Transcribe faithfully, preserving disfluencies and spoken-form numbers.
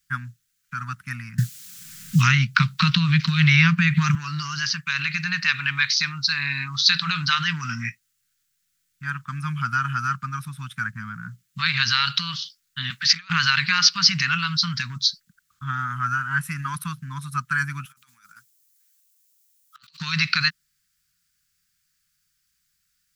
हम शरबत के लिए। भाई कब का तो अभी कोई नहीं है, आप एक बार बोल दो। जैसे पहले कितने थे अपने मैक्सिमम से, उससे थोड़े ज्यादा ही बोलेंगे यार। कम से कम हजार हजार पंद्रह सौ सोच कर रखे हैं मैंने। भाई हजार तो पिछली बार हजार के आसपास ही थे ना, लमसम थे कुछ। हाँ हजार ऐसे नौ सौ नौ सौ सत्तर ऐसे कुछ खत्म हुए थे। कोई दिक्कत है